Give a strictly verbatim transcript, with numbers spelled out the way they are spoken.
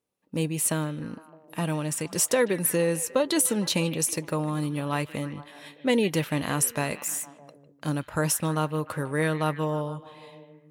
maybe some, I don't want to say disturbances, but just some changes to go on in your life in many different aspects on a personal level, career level,